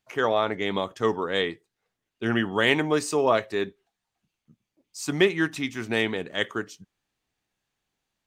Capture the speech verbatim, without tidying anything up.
Carolina game October eighth. They're going to be randomly selected. Submit your teacher's name at Eckrich.